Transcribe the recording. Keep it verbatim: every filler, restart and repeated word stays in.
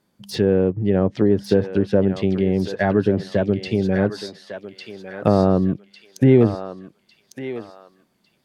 to, you know, three assists through seventeen games, averaging seventeen minutes. Um, he was, he was